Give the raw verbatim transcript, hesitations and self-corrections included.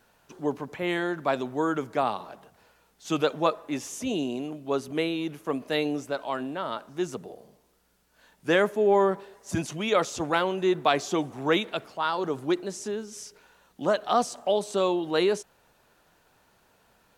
were prepared by the word of God, so that what is seen was made from things that are not visible. Therefore, since we are surrounded by so great a cloud of witnesses, let us also lay aside